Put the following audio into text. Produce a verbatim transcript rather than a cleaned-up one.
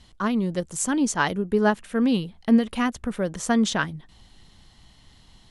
I knew that the sunny side would be left for me, and that cats prefer the sunshine.